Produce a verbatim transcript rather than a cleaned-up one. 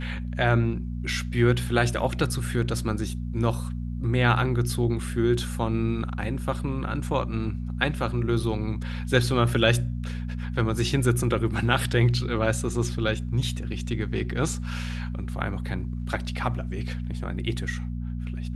ähm, spürt, vielleicht auch dazu führt, dass man sich noch mehr angezogen fühlt von einfachen Antworten, einfachen Lösungen. Selbst wenn man vielleicht, wenn man sich hinsetzt und darüber nachdenkt, weiß, dass es vielleicht nicht der richtige Weg ist und vor allem auch kein praktikabler Weg, nicht nur ein ethisch.